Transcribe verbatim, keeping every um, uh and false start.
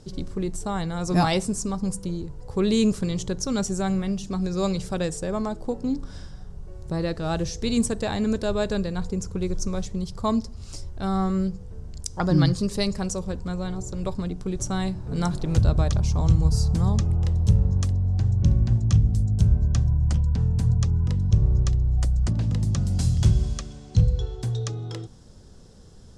die Polizei. Ne? Also ja. meistens machen es die Kollegen von den Stationen, dass sie sagen, Mensch, mach mir Sorgen, ich fahre da jetzt selber mal gucken. Weil der gerade Spätdienst hat, der eine Mitarbeiter und der Nachtdienstkollege zum Beispiel nicht kommt. Ähm, aber in mhm. manchen Fällen kann es auch halt mal sein, dass dann doch mal die Polizei nach dem Mitarbeiter schauen muss. Ne?